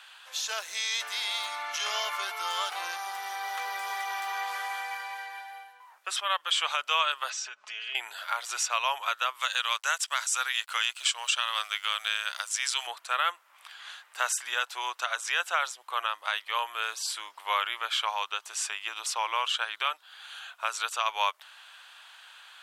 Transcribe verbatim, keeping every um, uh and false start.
شهیدی جاودانه. بسم رب شهداء و صدیقین. عرض سلام، ادب و ارادت محضر یکایک شما شنوندگان عزیز و محترم. تسلیت و تعزیت عرض میکنم ایام سوگواری و شهادت سید و سالار شهیدان حضرت ابا